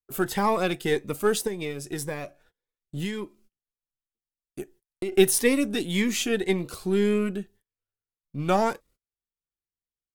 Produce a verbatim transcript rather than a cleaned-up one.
for towel etiquette, the first thing is, is that you, it, it stated that you should include not